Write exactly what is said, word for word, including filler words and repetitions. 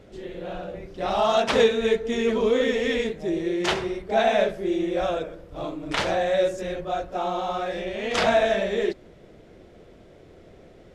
क्या दिल की हुई थी कैफियत हम कैसे बताएं है।